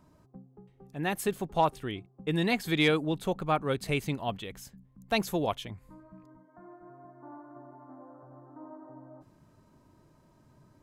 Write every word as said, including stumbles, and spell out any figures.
And that's it for part three. In the next video, we'll talk about rotating objects. Thanks for watching.